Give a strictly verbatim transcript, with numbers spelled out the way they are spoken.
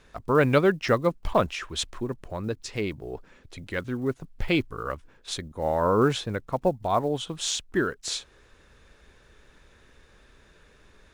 Another jug of punch was put upon the table, together with a paper of cigars and a couple bottles of spirits.